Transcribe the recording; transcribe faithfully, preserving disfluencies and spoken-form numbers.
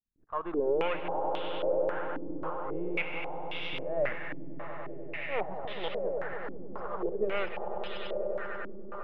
Caldo de longe. É.